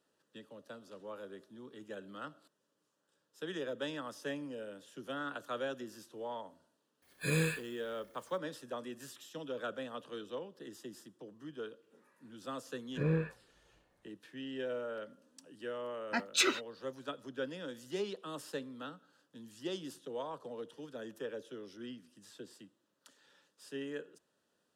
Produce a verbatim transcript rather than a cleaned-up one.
Bien content de vous avoir avec nous également. Vous savez, les rabbins enseignent souvent à travers des histoires. Et euh, parfois même, c'est dans des discussions de rabbins entre eux autres, et c'est, c'est pour but de nous enseigner. Et puis, euh, il y a, euh, bon, je vais vous, vous donner un vieil enseignement, une vieille histoire qu'on retrouve dans la littérature juive qui dit ceci. C'est